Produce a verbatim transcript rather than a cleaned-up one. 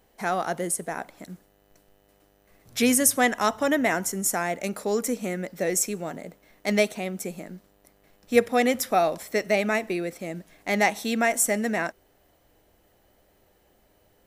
tell others about him. Jesus went up on a mountainside and called to him those he wanted, and they came to him. He appointed twelve that they might be with him, and that he might send them out